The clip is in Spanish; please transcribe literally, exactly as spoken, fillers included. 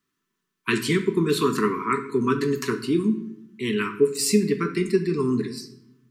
Al tiempo comenzó a trabajar como administrativo en la Oficina de Patentes de Londres.